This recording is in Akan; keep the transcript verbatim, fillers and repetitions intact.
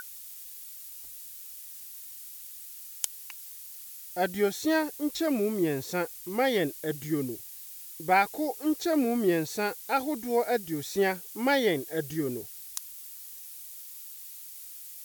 Aduosia nkyɛmu mmiɛnsa ma yɛn aduonu. Baako nkyɛmu mmiɛnsa ahodoɔ aduosia ma yɛn aduonu.